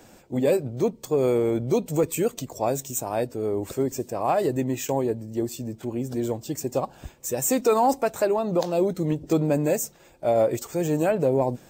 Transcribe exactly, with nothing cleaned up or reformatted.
où il y a d'autres euh, d'autres voitures qui croisent, qui s'arrêtent euh, au feu, et cetera. Il y a des méchants, il y a, il y a aussi des touristes, des gentils, et cetera. C'est assez étonnant, c'est pas très loin de Burnout ou Midtown Madness. Euh, et je trouve ça génial d'avoir